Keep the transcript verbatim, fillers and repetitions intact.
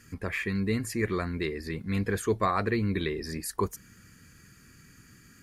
ascendenze irlandesi, mentre suo padre inglesi, scozzesi.